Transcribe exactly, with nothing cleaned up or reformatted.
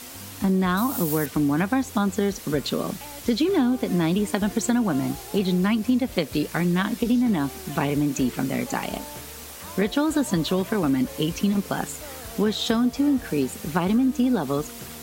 And now, a word from one of our sponsors, Ritual. Did you know that ninety-seven percent of women aged nineteen to fifty are not getting enough vitamin D from their diet? Ritual's Essential for Women eighteen and plus was shown to increase vitamin D levels